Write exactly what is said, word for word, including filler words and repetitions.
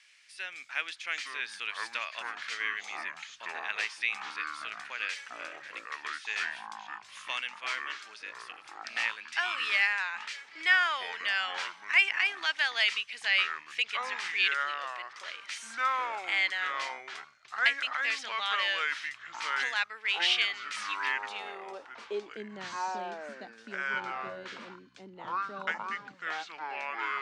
Um, how was trying to sort of start off a career in music on the L A scene? Was it sort of quite a, uh, an inclusive, fun environment? Was it sort of nail and teeth? Oh yeah, no, no. I, I love L A because I think it's a creatively oh, yeah. open place. No, and um, no. I, I think there's I a lot of collaborations you can do in, in that place that feel really good and, and natural. I think there's a lot of